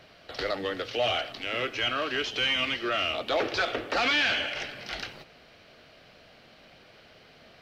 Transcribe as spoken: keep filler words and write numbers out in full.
Then I'm going to fly. No, General, you're staying on the ground. Now, don't... Uh, come in!